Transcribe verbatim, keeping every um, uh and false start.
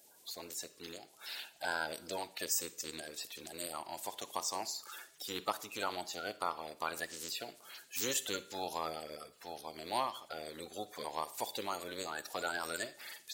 soixante-dix-sept millions. Euh, donc c'est une, c'est une année en, en forte croissance qui est particulièrement tirée par, par les acquisitions. Juste pour, euh, pour mémoire, euh, le groupe aura fortement évolué dans les trois dernières années.